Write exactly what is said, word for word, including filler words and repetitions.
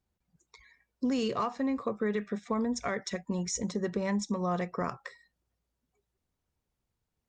Lee often incorporated performance art techniques into the band's melodic rock.